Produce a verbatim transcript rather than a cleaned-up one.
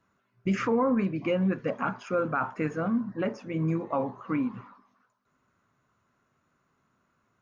Before we begin with the actual baptism, let's renew our creed.